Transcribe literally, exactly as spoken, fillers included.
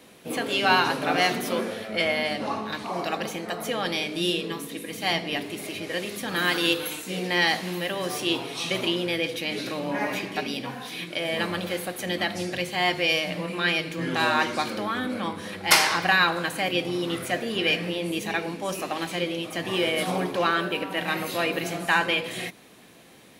L'iniziativa attraverso eh, appunto la presentazione di nostri presepi artistici tradizionali in numerosi vetrine del centro cittadino. Eh, la manifestazione Eterni in Presepe ormai è giunta al quarto anno, eh, avrà una serie di iniziative, quindi sarà composta da una serie di iniziative molto ampie che verranno poi presentate